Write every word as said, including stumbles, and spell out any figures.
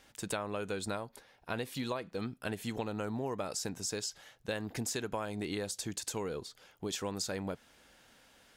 to download those now. And if you like them, and if you want to know more about synthesis, then consider buying the E S two tutorials, which are on the same web.